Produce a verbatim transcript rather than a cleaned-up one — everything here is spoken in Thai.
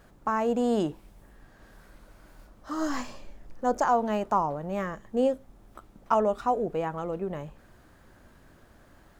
ไปดิเฮ้ยเราจะเอาไงต่อวะเนี่ยนี่เอารถเข้าอู่ไปยังแล้วรถอยู่ไหน